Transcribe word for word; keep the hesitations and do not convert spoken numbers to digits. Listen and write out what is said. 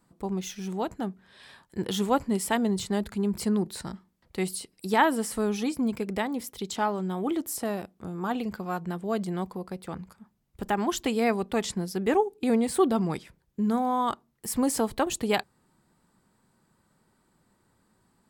помощью животным, животные сами начинают к ним тянуться. То есть я за свою жизнь никогда не встречала на улице маленького одного одинокого котенка, потому что я его точно заберу и унесу домой. Но смысл в том, что я